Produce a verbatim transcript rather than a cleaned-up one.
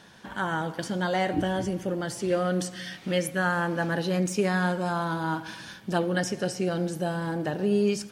El que són alertes, informacions més d'emergència, d'algunes situacions de risc.